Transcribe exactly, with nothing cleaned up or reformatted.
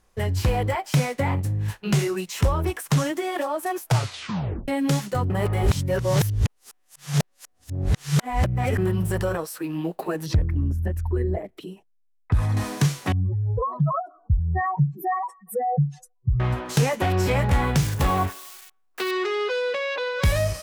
Ciebie, ciebie, były człowiek składy rozem stał. Mów do mnie będzie boss. Herman ze dorosłym mógł rzeknąć zdeckły lepiej. Ciebie, ciebie.